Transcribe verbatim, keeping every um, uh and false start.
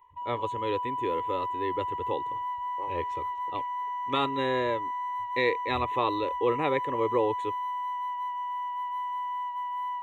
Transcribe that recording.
Även fast jag har möjlighet att inte göra det för att det är bättre betalt, va? Ja, exakt. Ja. Men eh, i alla fall, och den här veckan har varit bra också